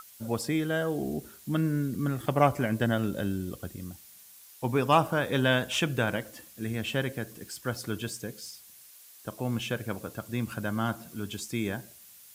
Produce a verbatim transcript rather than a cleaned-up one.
بوسيلة ومن من الخبرات اللي عندنا ال القديمة، وبإضافة إلى Ship Direct اللي هي شركة إكسبرس لوجيستكس. تقوم الشركة بتقديم خدمات لوجستية